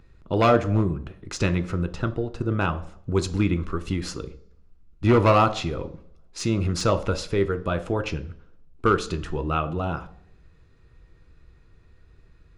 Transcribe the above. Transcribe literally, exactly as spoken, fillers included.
A large wound, extending from the temple to the mouth, was bleeding profusely. Diavolaccio, seeing himself thus favored by fortune, burst into a loud laugh.